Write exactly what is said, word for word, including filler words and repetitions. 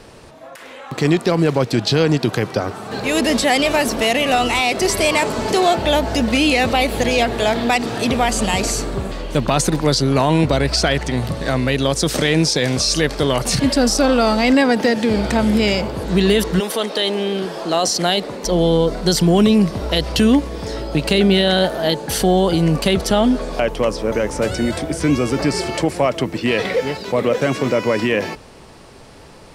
Can you tell me about your journey to Cape Town? You, the journey was very long. I had to stand up two o'clock to be here by three o'clock, but it was nice. The bus trip was long but exciting. I made lots of friends and slept a lot. It was so long. I never thought to come here. We left Bloemfontein last night or this morning at two. We came here at four in Cape Town. It was very exciting. It seems as it is too far to be here, yes. But we're thankful that we're here.